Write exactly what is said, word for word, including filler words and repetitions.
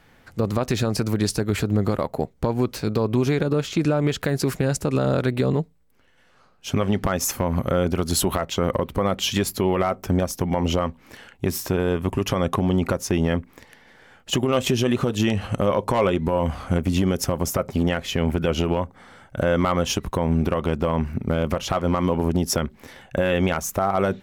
do dwa tysiące dwudziestego siódmego roku. Powód do dużej radości dla mieszkańców miasta, dla regionu? Szanowni Państwo, drodzy słuchacze, od ponad trzydziestu lat miasto Łomża jest wykluczone komunikacyjnie. W szczególności jeżeli chodzi o kolej, bo widzimy, co w ostatnich dniach się wydarzyło. Mamy szybką drogę do Warszawy, mamy obwodnicę miasta, ale